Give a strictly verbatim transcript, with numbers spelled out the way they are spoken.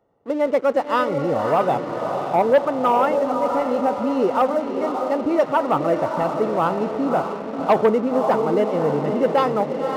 ไม่งั้นแกก็จะอ้างอย่างนี้หรอว่าแบบอ๋องบมันน้อยทำได้แค่นี้ครับพี่เอาไม่งั้นพี่จะคาดหวังอะไรจากแคสติ้งวะงี้พี่แบบเอาคนที่พี่รู้จักมาเล่นเองเลยดีไหมพี่จะจ้างน้อง